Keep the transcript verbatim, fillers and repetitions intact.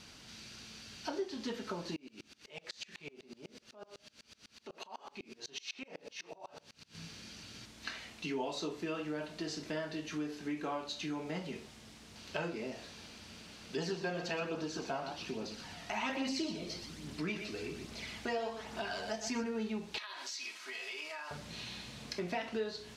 a little difficulty extricating it, but the parking is a sheer joy. Do you also feel you're at a disadvantage with regards to your menu? Oh yeah. This has been a terrible disadvantage to us. Have you seen it? Briefly. Well, uh, that's the only way you can see it, really. Uh, in fact, there's